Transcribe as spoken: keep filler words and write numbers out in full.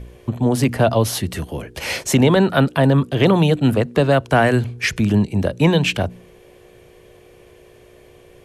und Musiker aus Südtirol. Sie nehmen an einem renommierten Wettbewerb teil, spielen in der Innenstadt